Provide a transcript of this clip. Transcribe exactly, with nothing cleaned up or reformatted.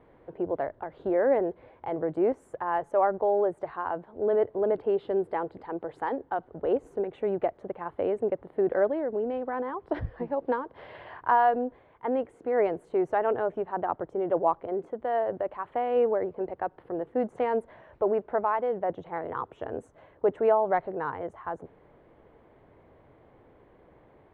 the people that are here and, and reduce. Uh, so our goal is to have limit limitations down to ten percent of waste, so make sure you get to the cafes and get the food earlier. We may run out, I hope not. Um, and the experience too. So I don't know if you've had the opportunity to walk into the, the cafe where you can pick up from the food stands, but we've provided vegetarian options, which we all recognize has